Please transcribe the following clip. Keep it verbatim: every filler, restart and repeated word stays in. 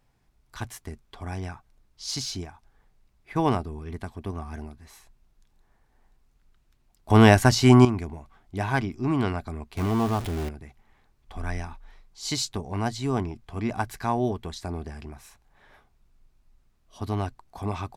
かつて虎や獅子やヒョウなどを入れたことがあるのです。この優しい人魚もやはり海の中の獣だというので、虎や獅子と同じように取り扱おうとしたのであります。ほどなくこの箱